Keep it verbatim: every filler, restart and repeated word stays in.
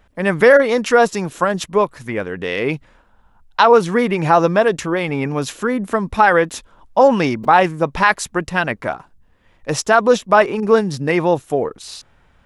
In a very interesting French book the other day, I was reading how the Mediterranean was freed from pirates only by the Pax Britannica, established by England's naval force.